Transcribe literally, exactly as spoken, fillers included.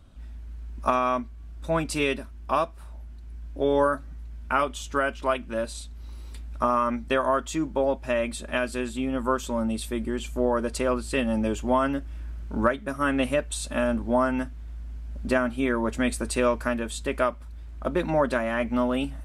uh, pointed up or outstretched like this. Um, there are two ball pegs, as is universal in these figures, for the tail to sit in, and there's one right behind the hips and one down here, which makes the tail kind of stick up a bit more diagonally